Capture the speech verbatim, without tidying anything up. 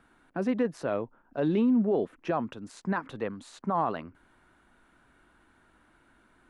As he did so, a lean wolf jumped and snapped at him, snarling.